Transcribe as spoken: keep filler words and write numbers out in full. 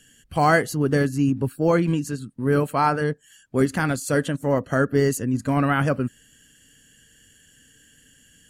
parts where there's the before he meets his real father, where he's kind of searching for a purpose and he's going around helping